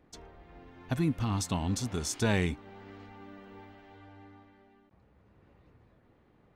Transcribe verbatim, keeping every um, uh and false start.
have been passed on to this day.